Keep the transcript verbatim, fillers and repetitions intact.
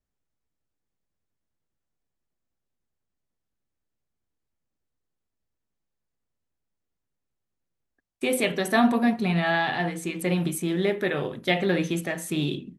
Sí, es cierto, estaba un poco inclinada a decir ser invisible, pero ya que lo dijiste así,